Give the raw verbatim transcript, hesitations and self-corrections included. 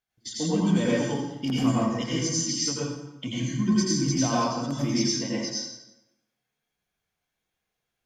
ongetwijfeld een van de ernstigste en gruwelijkste misdaden van deze tijd.